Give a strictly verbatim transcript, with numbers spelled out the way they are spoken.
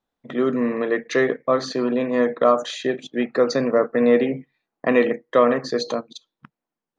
include military or civilian aircraft, ships, vehicles and weaponry, and electronic systems.